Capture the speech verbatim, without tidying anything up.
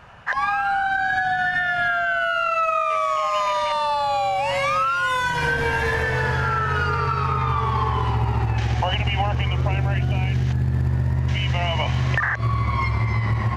We're going to be working the primary side. B Bravo.